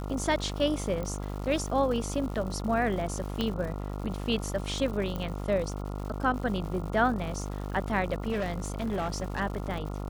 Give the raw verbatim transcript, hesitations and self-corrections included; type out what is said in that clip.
In such cases, there is always symptoms more or less of fever, with fits of shivering and thirst, accompanied with dullness, a tired appearance, and loss of appetite.